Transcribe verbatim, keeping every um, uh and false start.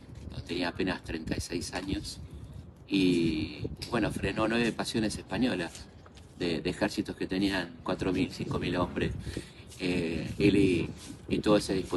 tenía apenas treinta y seis años, y bueno, frenó nueve pasiones españolas de, de ejércitos que tenían cuatro mil, cinco mil hombres. Eh, él y, y todo ese dispositivo